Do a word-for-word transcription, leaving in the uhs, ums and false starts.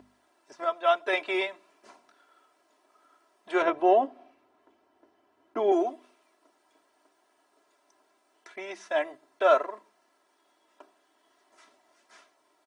इसमें हम जानते हैं कि जो है वो टू थ्री सेंटर